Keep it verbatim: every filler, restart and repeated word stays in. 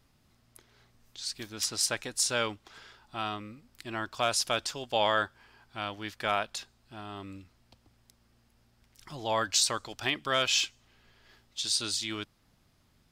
Just give this a second. So um, in our classify toolbar, uh, we've got um, a large circle paintbrush, just as you would